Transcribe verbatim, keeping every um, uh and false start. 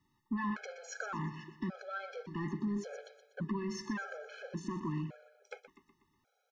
Wrapped in a scarf, blinded by the blizzard, the boy scrambled for the subway.